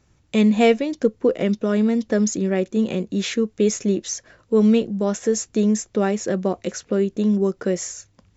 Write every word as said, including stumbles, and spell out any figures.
and having to put employment terms in writing and issue payslips will make bosses thinks twice about exploiting workers